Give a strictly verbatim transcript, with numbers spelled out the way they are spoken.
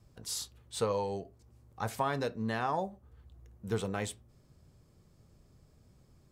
So I find that now there's a nice